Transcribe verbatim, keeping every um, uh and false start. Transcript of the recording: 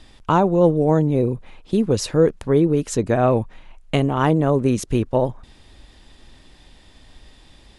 I will warn you, he was hurt three weeks ago, and I know these people.